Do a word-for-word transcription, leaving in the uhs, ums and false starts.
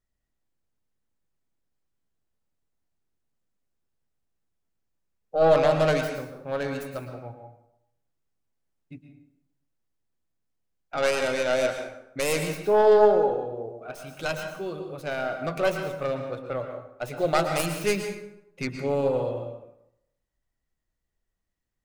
Oh, no, no lo he visto. No lo he visto tampoco. A ver, a ver, a ver. Me he visto así clásicos, o sea, no clásicos, perdón, pues, pero así como más mainstream, tipo.